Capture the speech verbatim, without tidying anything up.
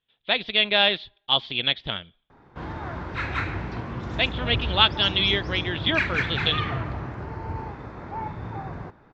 Thanks again, guys. I'll see you next time. Thanks for making Locked On New York Rangers your first listen.